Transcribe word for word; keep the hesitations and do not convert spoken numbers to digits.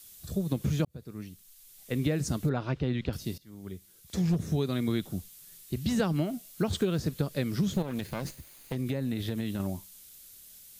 On trouve dans plusieurs pathologies. Engel, c'est un peu la racaille du quartier, si vous voulez. Toujours fourré dans les mauvais coups. Et bizarrement, lorsque le récepteur M joue son rôle néfaste, Engel n'est jamais bien loin.